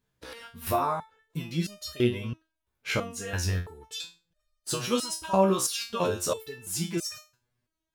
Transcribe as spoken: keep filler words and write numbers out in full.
war in diesem Training schon sehr, sehr gut. Zum Schluss ist Paulus stolz auf den Siegeskampf